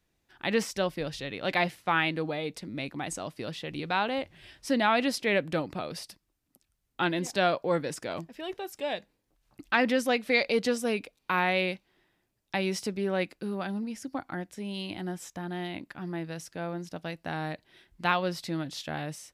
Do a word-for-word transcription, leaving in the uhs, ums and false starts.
I just still feel shitty. Like I find a way to make myself feel shitty about it. So now I just straight up don't post on Insta yeah. or Visco. I feel like that's good. I just like fear it just like I I used to be like, ooh, I'm gonna be super artsy and aesthetic on my Visco and stuff like that. That was too much stress.